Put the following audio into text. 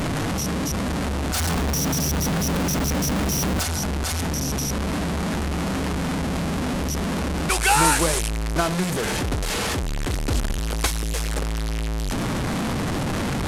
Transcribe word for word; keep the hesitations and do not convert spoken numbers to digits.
No way, not neither.